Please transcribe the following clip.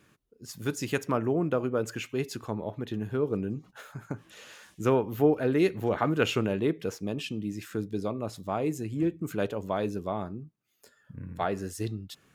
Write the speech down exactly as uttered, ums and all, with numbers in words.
es wird sich jetzt mal lohnen, darüber ins Gespräch zu kommen, auch mit den Hörenden. So, wo, erleb- wo haben wir das schon erlebt, dass Menschen, die sich für besonders weise hielten, vielleicht auch weise waren, hm. weise sind,